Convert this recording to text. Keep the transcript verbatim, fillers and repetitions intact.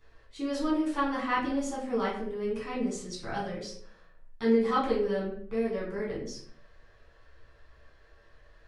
She was one who found the happiness of her life in doing kindnesses for others, and in helping them bear their burdens.